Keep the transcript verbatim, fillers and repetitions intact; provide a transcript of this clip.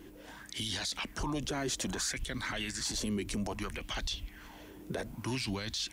He has apologized to the second highest decision-making body of the party that those words